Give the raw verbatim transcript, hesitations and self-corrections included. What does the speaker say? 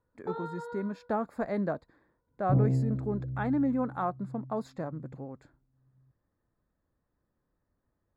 Ökosysteme stark verändert. Dadurch sind rund eine Million Arten vom Aussterben bedroht.